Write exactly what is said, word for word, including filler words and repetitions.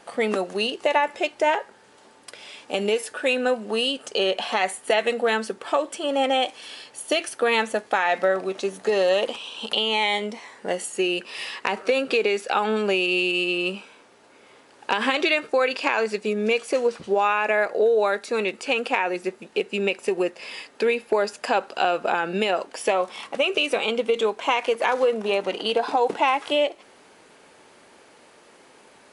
cream of wheat that I picked up. And this cream of wheat, it has seven grams of protein in it, six grams of fiber, which is good. And let's see, I think it is only one hundred forty calories if you mix it with water, or two hundred ten calories if you, if you mix it with three-fourths cup of uh, milk. So I think these are individual packets. I wouldn't be able to eat a whole packet.